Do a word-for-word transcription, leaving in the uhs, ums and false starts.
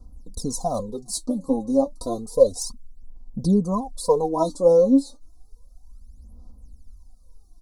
dipped his hand and sprinkled the upturned face. "Dewdrops on a white rose?"